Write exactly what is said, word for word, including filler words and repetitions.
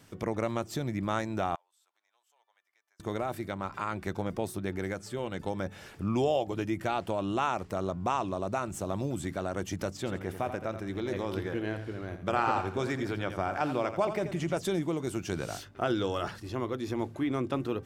programmazioni di Mindhouse, discografica, ma anche come posto di aggregazione, come luogo dedicato all'arte, al ballo, alla danza, alla musica, alla recitazione, che fate tante di quelle cose che bravi, così bisogna fare. Allora, qualche anticipazione di quello che succederà? Allora, diciamo che oggi siamo qui non tanto